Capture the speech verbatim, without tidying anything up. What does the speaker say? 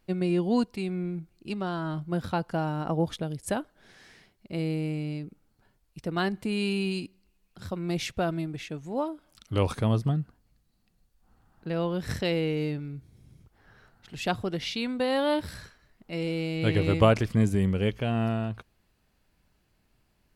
במהירות עם, עם המרחק הארוך של הריצה. התאמנתי חמש פעמים בשבוע. לאורך כמה זמן? לאורך שלושה חודשים בערך. רגע, ובאת לפני זה עם רקע...